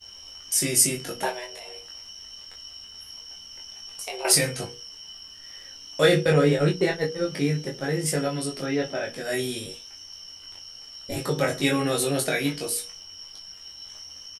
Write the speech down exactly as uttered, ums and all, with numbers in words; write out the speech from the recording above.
Sí, sí, totalmente. Cien por ciento. Oye, pero oye, ahorita ya me tengo que ir. ¿Te parece si hablamos otro día para quedar y, y compartir unos, unos traguitos?